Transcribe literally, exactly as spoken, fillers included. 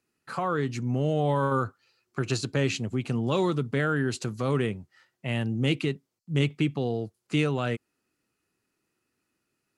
encourage more participation, if we can lower the barriers to voting and make it make people feel like